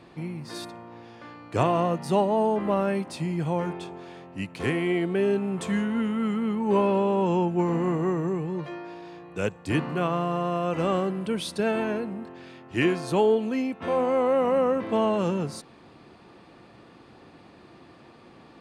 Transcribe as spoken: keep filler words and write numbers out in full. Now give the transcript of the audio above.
East. God's almighty heart, he came into a world that did not understand his only purpose.